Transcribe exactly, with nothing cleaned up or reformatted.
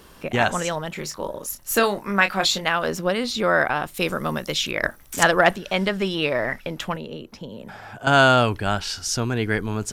yes. at one of the elementary schools. So my question now is, what is your uh, favorite moment this year, now that we're at the end of the year in twenty eighteen? Oh, gosh, so many great moments.